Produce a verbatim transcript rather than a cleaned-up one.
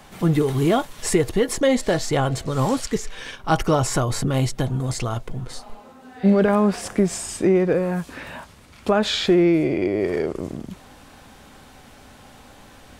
Un jūlijā sietpiedes meistars Jānis Muravskis atklās savus meistaru noslēpumus. Muravskis ir plaši